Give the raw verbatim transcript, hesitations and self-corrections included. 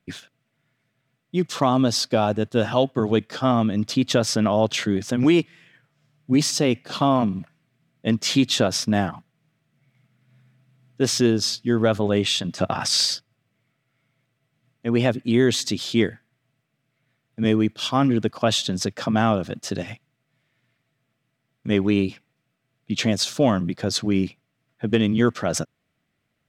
You promised, God, that the Helper would come and teach us in all truth. And we, we say, come and teach us now. This is your revelation to us. May we have ears to hear. And may we ponder the questions that come out of it today. May we be transformed because we have been in your presence.